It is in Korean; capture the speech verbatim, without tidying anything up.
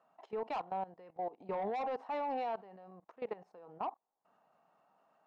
기억이 안 나는데 뭐 영어를 사용해야 되는 프리랜서였나?